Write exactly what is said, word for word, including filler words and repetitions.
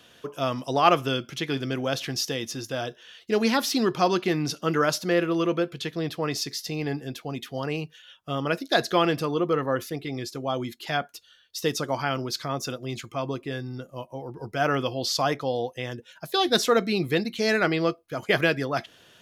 Um, a lot of the, particularly the Midwestern states, is that, you know, we have seen Republicans underestimated a little bit, particularly in twenty sixteen and, and twenty twenty. Um, and I think that's gone into a little bit of our thinking as to why we've kept states like Ohio and Wisconsin, it leans Republican or, or, or better the whole cycle. And I feel like that's sort of being vindicated. I mean, look, we haven't had the election